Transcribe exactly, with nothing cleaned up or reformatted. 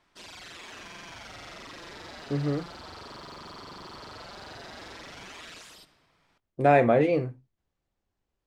Uhum. Ah, imagino.